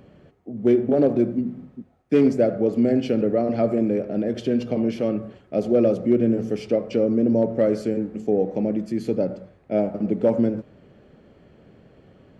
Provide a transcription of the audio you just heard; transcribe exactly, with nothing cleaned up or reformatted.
with one of the things that was mentioned around having a, an exchange commission, as well as building infrastructure, minimal pricing for commodities, so that um, the government